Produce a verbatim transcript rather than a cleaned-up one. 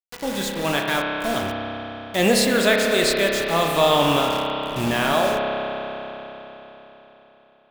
People just want to have fun. And this here is actually a sketch of um, now.